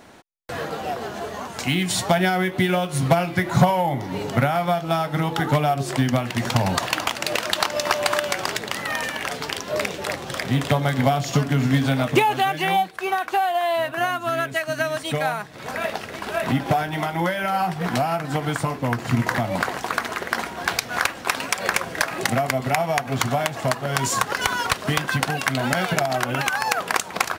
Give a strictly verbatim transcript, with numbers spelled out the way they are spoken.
I wspaniały pilot z Baltic Home. Brawa dla grupy kolarskiej Baltic Home. I Tomek Waszczuk już widzę na prowadzeniu. Piotr Andrzejewski na czele! Brawo dla tego zawodnika! I pani Manuela bardzo wysoko wśród panów. Brawa, brawa, proszę Państwa, to jest pięć i pół kilometra, ale